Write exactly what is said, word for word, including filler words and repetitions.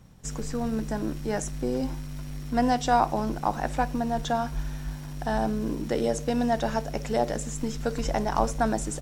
Diskussion mit dem E S B-Manager und auch E F R A G-Manager. Ähm, der E S B-Manager hat erklärt, es ist nicht wirklich eine Ausnahme, es ist